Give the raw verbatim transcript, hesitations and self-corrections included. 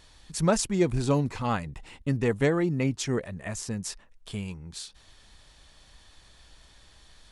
It must be of his own kind, in their very nature and essence, kings.